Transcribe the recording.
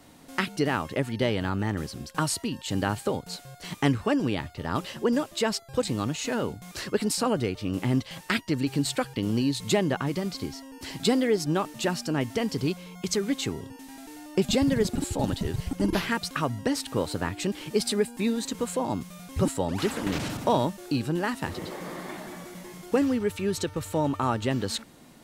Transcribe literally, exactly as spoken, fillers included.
act it out every day in our mannerisms, our speech and our thoughts. And when we act it out, we're not just putting on a show. We're consolidating and actively constructing these gender identities. Gender is not just an identity, it's a ritual. If gender is performative, then perhaps our best course of action is to refuse to perform, perform differently, or even laugh at it. When we refuse to perform our gender